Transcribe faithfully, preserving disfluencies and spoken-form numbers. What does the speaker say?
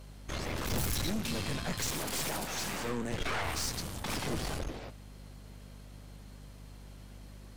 You'd make an excellent scout, Zone A.